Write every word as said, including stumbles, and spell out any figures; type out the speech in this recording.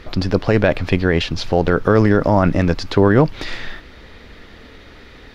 into the playback configurations folder earlier on in the tutorial.